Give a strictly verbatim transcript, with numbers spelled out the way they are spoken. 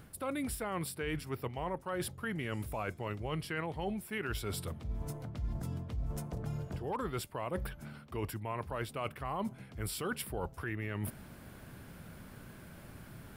Stunning soundstage with the Monoprice Premium five point one channel home theater system. To order this product, go to monoprice dot com and search for Premium